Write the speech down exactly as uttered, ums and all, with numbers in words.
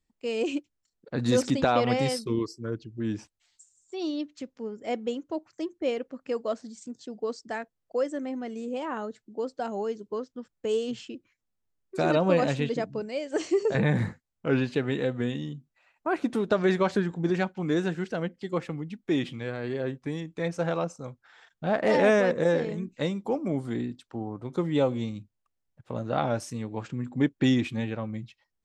Porque Diz meu que tá tempero muito é. insosso, né? Tipo isso. Sim, tipo, é bem pouco tempero, porque eu gosto de sentir o gosto da coisa mesmo ali real. Tipo, o gosto do arroz, o gosto do peixe. Principalmente porque Caramba, eu gosto a de comida gente. japonesa. É, a gente é bem, é bem. Eu acho que tu talvez gosta de comida japonesa justamente porque gosta muito de peixe, né? Aí, aí tem, tem essa relação. É, É, é, pode é, é, ser. in- é incomum ver, tipo, nunca vi alguém falando, ah, assim, eu gosto muito de comer peixe, né? Geralmente.